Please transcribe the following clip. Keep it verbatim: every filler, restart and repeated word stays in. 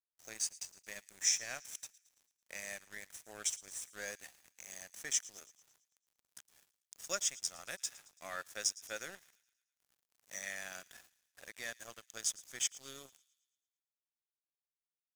placed into the bamboo shaft and reinforced with thread and fish glue. Fletchings on it are pheasant feather and again held in place with fish glue